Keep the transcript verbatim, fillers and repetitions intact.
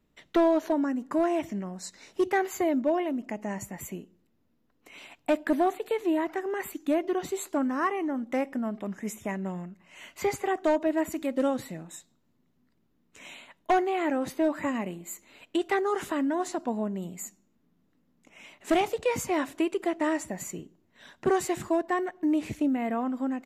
Το Οθωμανικό έθνος ήταν σε εμπόλεμη κατάσταση. Εκδόθηκε διάταγμα συγκέντρωσης των άρενων τέκνων των χριστιανών σε στρατόπεδα συγκεντρώσεως. Ο νεαρός Θεοχάρης ήταν ορφανός από γονείς. Βρέθηκε σε αυτή την κατάσταση, προσευχόταν νυχθημερών γονατιστικά.